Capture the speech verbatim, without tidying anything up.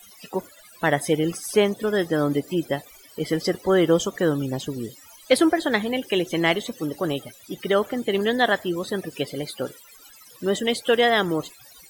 para ser el centro desde donde Tita es el ser poderoso que domina su vida. Es un personaje en el que el escenario se funde con ella, y creo que en términos narrativos enriquece la historia. No es una historia de amor,